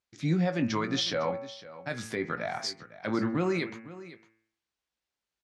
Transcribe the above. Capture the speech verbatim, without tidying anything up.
If you have enjoyed the show, I have a favor to ask. I would really appreciate